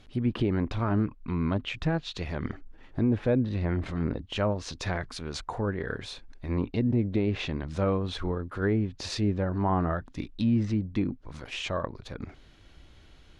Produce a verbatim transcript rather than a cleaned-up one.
He became in time much attached to him, and defended him from the jealous attacks of his courtiers, and the indignation of those who were grieved to see their monarch the easy dupe of a charlatan.